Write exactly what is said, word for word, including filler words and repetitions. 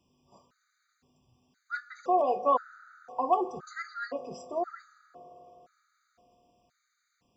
Before I go, I want to tell you a little story.